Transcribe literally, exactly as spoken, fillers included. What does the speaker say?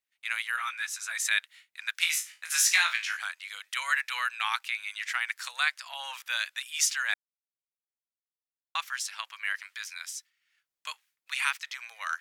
You know, you're on this, as I said, in the piece, it's a scavenger hunt. You go door to door knocking, and you're trying to collect all of the, the Easter eggs offers to help American business. But we have to do more.